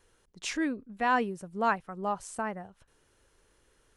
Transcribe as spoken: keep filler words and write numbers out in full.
The true values of life are lost sight of.